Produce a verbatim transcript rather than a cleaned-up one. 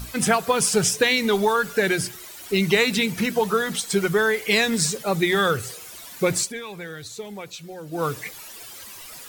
Help us sustain the work that is engaging people groups to the very ends of the earth. But still, there is so much more work